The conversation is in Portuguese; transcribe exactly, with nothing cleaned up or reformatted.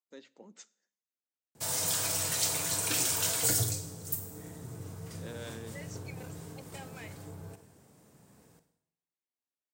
Sete pontos. É...